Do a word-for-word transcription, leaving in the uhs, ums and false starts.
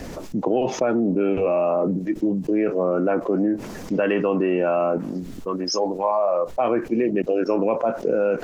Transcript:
gros fan de euh, découvrir euh, l'inconnu, d'aller dans des, euh, dans des endroits, euh, pas reculés, mais dans des endroits pas euh,